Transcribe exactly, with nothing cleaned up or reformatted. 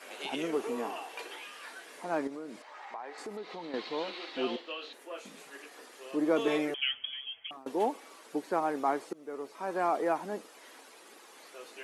받는 것이냐? 하나님은 말씀을 통해서 우리가 매일 하고 묵상할 말씀대로 살아야 하는